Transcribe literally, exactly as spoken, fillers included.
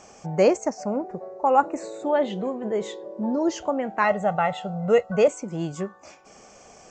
desse assunto, coloque suas dúvidas nos comentários abaixo do, desse vídeo.